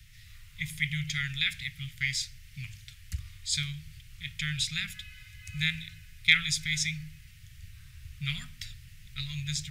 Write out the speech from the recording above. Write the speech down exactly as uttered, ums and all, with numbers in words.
If we do turn left, it will face north. So it turns left, then Carol is facing north along this direction.